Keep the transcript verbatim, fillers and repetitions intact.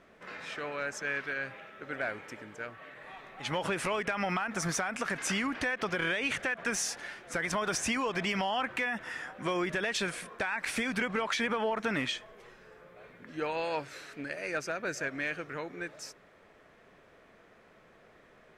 Schon sehr äh, überwältigend, ja. Ist man auch ein bisschen froh in dem Moment, dass man es endlich erzielt hat oder erreicht hat, das, sag jetzt mal, das Ziel oder die Marke, wo in den letzten Tagen viel darüber auch geschrieben worden ist? Ja, nein, also eben, es hat mich überhaupt nicht